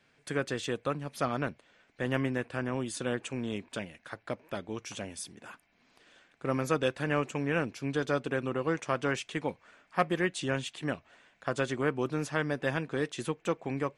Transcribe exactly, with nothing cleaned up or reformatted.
트가 제시했던 협상안은 베냐민 네타냐후 이스라엘 총리의 입장에 가깝다고 주장했습니다. 그러면서 네타냐후 총리는 중재자들의 노력을 좌절시키고 합의를 지연시키며 가자지구의 모든 삶에 대한 그의 지속적 공격